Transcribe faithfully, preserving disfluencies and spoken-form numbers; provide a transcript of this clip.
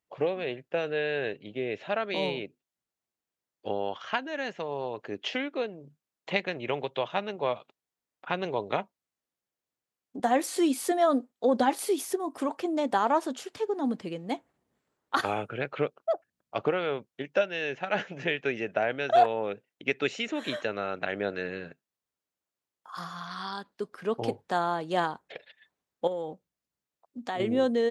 그러면 일단은 이게 어. 사람이 어 하늘에서 그 출근, 퇴근 이런 것도 하는 거 하는 건가? 날 수 있으면 어 날 수 있으면 그렇겠네. 날아서 출퇴근하면 되겠네? 아 그래? 그러 아 그러면 일단은 사람들도 이제 날면서 이게 또 시속이 있잖아, 날면은. 아 또 어. 그렇겠다. 야 어 오. 날면은